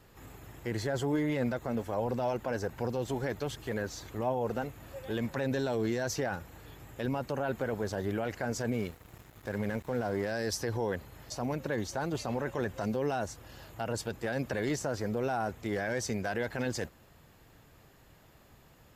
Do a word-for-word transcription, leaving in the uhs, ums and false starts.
irse a su vivienda cuando fue abordado al parecer por dos sujetos, quienes lo abordan, le emprenden la huida hacia el matorral, pero pues allí lo alcanzan y terminan con la vida de este joven. Estamos entrevistando, estamos recolectando las, las respectivas entrevistas, haciendo la actividad de vecindario acá en el sector.